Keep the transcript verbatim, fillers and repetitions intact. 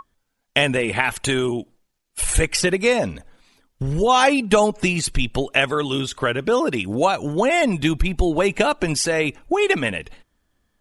and they have to fix it again. Why don't these people ever lose credibility? What, when do people wake up and say, wait a minute,